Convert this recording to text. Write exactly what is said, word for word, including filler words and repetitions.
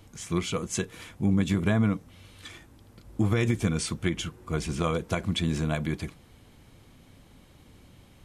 slušaoce. U međuvremenu uvedite nas u priču koja se zove Takmičenje za najbolju tehnologiju.